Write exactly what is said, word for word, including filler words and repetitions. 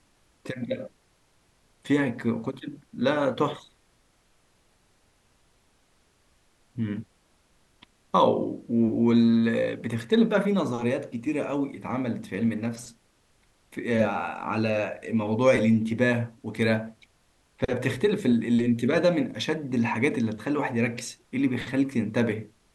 تبدأ فيها ك- كتب لا تحصى. مم. اه وال... بتختلف بقى في نظريات كتيرة قوي اتعملت في علم النفس، في... آه، على موضوع الانتباه وكده. فبتختلف ال... الانتباه ده من أشد الحاجات اللي تخلي الواحد يركز. ايه اللي بيخليك تنتبه؟